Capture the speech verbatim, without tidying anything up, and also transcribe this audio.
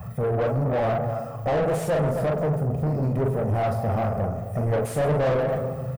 for what you want, all of a sudden something completely different has to happen. And you're upset about it,